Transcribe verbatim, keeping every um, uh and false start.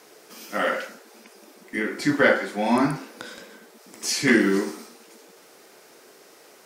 Alright. Two practice. One, two.